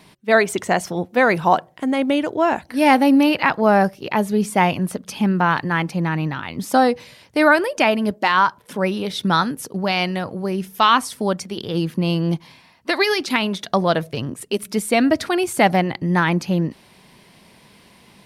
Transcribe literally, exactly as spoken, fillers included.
very successful, very hot, and they meet at work. Yeah, they meet at work, as we say, in September nineteen ninety-nine. So they were only dating about three-ish months when we fast forward to the evening that really changed a lot of things. It's December twenty-seventh, nineteen